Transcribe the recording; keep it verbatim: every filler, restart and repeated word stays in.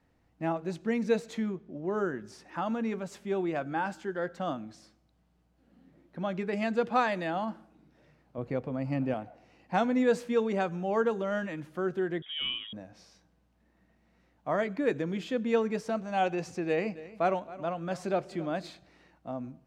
Now, this brings us to words. How many of us feel we have mastered our tongues? Come on, get the hands up high now. Okay, I'll put my hand down. How many of us feel we have more to learn and further to grow in this? All right, good. Then we should be able to get something out of this today. If I don't, if I don't mess it up too much. Um,